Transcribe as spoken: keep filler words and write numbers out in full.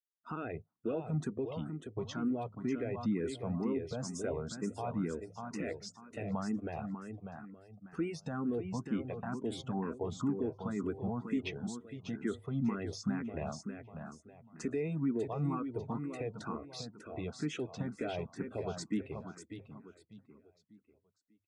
Hi, welcome to Bookey, which unlock big ideas from world bestsellers in audio, text, and mind map. Please download Bookey at Apple Store or Google Play with more features. Get your free mind snack now. Today we will unlock the book TED Talks, the official TED guide to public speaking.